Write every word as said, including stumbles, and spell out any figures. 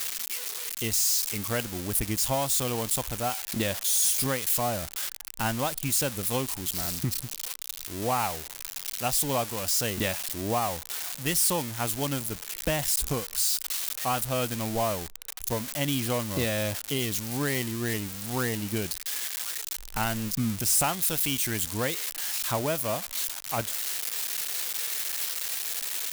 is incredible, with the guitar solo on top of that. Yeah. Straight fire. And like you said, the vocals, man. Wow. That's all I gotta say. Yeah. Wow. This song has one of the best hooks I've heard in a while from any genre. Yeah. It is really, really, really good. And mm. the Sampha feature is great. However, I